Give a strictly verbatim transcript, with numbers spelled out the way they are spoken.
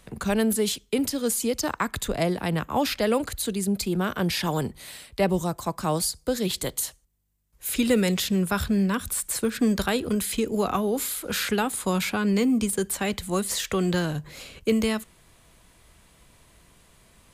können sich Interessierte aktuell eine Ausstellung zu diesem Thema anschauen. Deborah Krockhaus berichtet. Viele Menschen wachen nachts zwischen drei und vier Uhr auf. Schlafforscher nennen diese Zeit Wolfsstunde. In der